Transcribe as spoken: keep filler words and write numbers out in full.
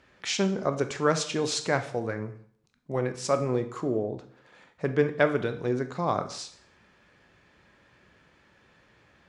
Action of the terrestrial scaffolding, when it suddenly cooled, had been evidently the cause.